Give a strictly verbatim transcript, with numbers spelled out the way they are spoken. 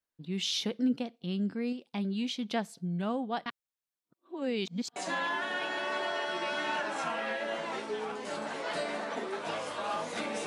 You shouldn't get angry and you should just know what.